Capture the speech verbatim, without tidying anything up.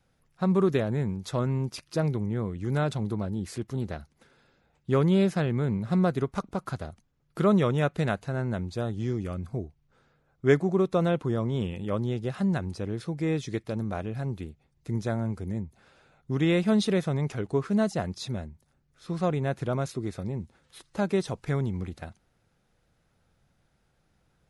함부로 대하는 전 직장 동료 유나 정도만이 있을 뿐이다. 연희의 삶은 한마디로 팍팍하다. 그런 연희 앞에 나타난 남자 유연호. 외국으로 떠날 보영이 연희에게 한 남자를 소개해주겠다는 말을 한 뒤 등장한 그는 우리의 현실에서는 결코 흔하지 않지만 소설이나 드라마 속에서는 숱하게 접해온 인물이다.